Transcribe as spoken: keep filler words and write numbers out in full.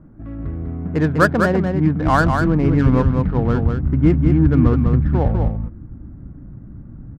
It is recommended to use the ARM two eighty remote controller to give you the most control.